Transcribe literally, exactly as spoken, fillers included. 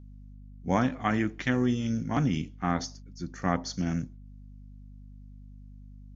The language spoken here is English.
"Why are you carrying money?" asked the tribesman.